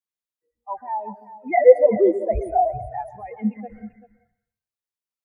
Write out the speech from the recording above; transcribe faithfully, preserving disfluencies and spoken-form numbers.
Okay? Yeah, it's what we say so. That's right. And because